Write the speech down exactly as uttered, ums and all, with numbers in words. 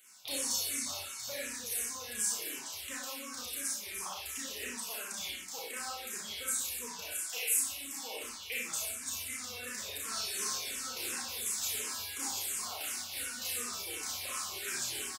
Cada uno de los temas que tenemos para ti, por cada vez que te escuchas, es un gol en la sentido de la de la de la de la